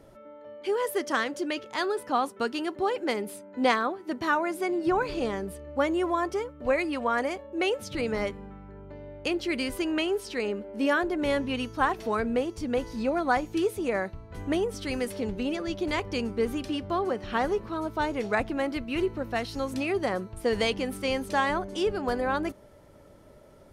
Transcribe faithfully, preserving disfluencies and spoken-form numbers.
Who has the time to make endless calls booking appointments? Now, the power is in your hands. When you want it, where you want it, Mainstream it. Introducing Mainstream, the on-demand beauty platform made to make your life easier. Mainstream is conveniently connecting busy people with highly qualified and recommended beauty professionals near them so they can stay in style even when they're on the